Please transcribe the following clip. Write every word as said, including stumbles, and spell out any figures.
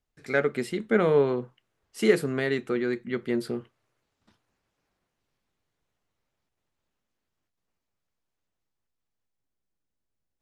Claro que sí, pero sí es un mérito, yo, di- yo pienso.